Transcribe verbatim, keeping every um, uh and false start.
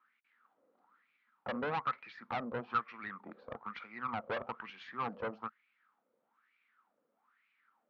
També va participar en dos Jocs Olímpics, aconseguint una quarta posició als Jocs de